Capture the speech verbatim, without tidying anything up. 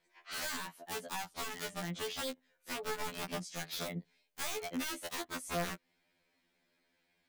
half as often as mentorship for women in construction. In this episode,